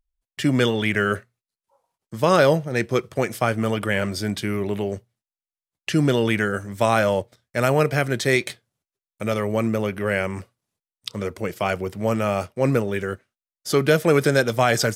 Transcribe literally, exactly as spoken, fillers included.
two milliliter vial, and they put zero point five milligrams into a little two milliliter vial. And I wound up having to take another one milligram, another zero point five with one, uh, one milliliter. So definitely within that device, I've